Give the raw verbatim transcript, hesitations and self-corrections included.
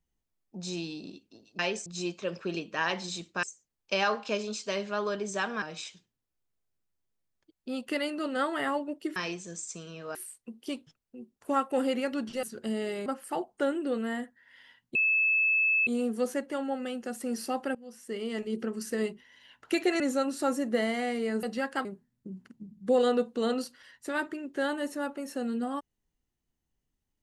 de paz, de tranquilidade, de paz, é algo que a gente deve valorizar mais. E querendo ou não, é algo que, Mais assim, eu acho. que com a correria do dia é, acaba faltando, né? E você ter um momento assim só pra você ali, pra você. Porque canalizando suas ideias, o dia acaba bolando planos, você vai pintando e você vai pensando, nossa,